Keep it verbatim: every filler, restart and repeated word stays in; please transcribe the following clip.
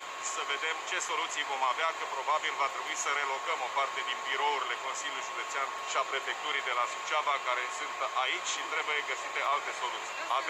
Să vedem ce soluții vom avea, că probabil va trebui să relocăm o parte din birourile Consiliului Județean și a Prefecturii de la Suceava, care sunt aici, și trebuie găsite alte soluții. Avem